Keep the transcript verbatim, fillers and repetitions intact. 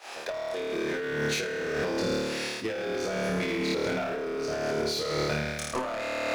adopting your shared built. Yeah, they're designed for meetings, but they're not really designed for this sort of thing. Right.